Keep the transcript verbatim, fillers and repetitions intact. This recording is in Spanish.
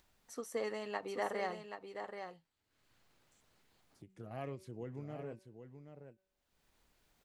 sucede en la vida sucede real. En la vida real. Sí, claro, se vuelve claro, una real, se vuelve una real.